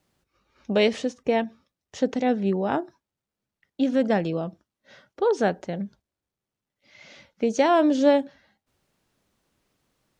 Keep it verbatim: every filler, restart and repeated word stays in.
bo je wszystkie przetrawiłam i wydaliłam. Poza tym wiedziałam, że